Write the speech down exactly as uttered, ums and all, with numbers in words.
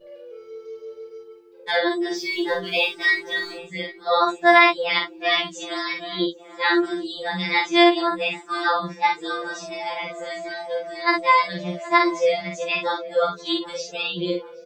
サウンド首位のプレーサン上越、オーストラリア、だいいちのに、ランクにのななじゅうよんでスコアをふたつ落としながら通算ろくアンダーのひゃくさんじゅうはちでトップをキープしている。